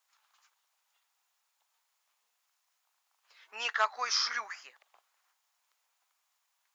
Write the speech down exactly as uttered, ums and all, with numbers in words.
Никакой шлюхи.